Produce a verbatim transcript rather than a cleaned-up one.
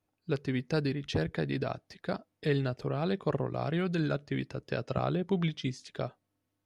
L'attività di ricerca e didattica è il naturale corollario dell'attività teatrale e pubblicistica.